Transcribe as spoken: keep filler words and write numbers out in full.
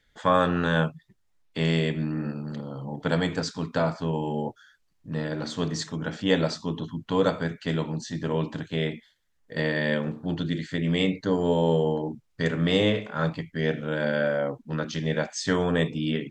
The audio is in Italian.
fan e mh, ho veramente ascoltato eh, la sua discografia e l'ascolto tuttora perché lo considero oltre che eh, un punto di riferimento per me, anche per eh, una generazione di